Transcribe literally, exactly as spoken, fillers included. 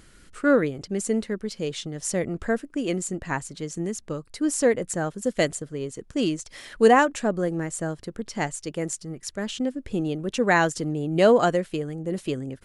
prurient misinterpretation of certain perfectly innocent passages in this book to assert itself as offensively as it pleased, without troubling myself to protest against an expression of opinion which aroused in me no other feeling than a feeling of